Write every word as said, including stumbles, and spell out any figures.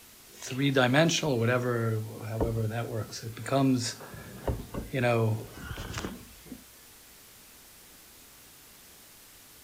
three-dimensional, whatever, however that works. It becomes, you know,